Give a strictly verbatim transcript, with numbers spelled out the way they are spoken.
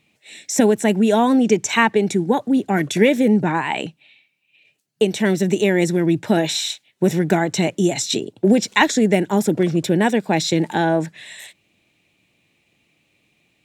So it's like we all need to tap into what we are driven by in terms of the areas where we push with regard to E S G, which actually then also brings me to another question of